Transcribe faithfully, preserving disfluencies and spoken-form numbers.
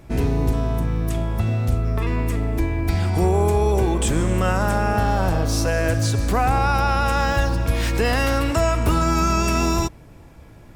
Oh, to my sad surprise, then